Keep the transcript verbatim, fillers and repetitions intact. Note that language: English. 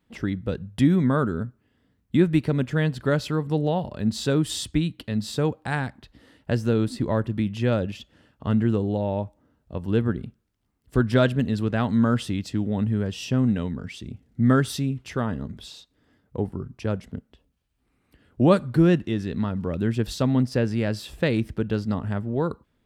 adultery, but do murder, you have become a transgressor of the law, and so speak and so act as those who are to be judged under the law of liberty. For judgment is without mercy to one who has shown no mercy. Mercy triumphs over judgment. What good is it, my brothers, if someone says he has faith but does not have work?